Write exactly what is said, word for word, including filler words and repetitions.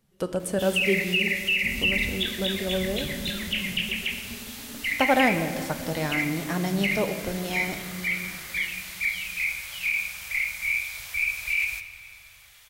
To ta dcera zdědí po vašem manželovi? Ta voda je multifaktoriální a není to úplně